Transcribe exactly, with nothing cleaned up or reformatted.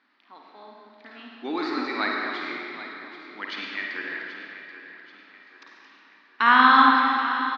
helpful for me. What was Lindsay like when she like when she entered it? Um.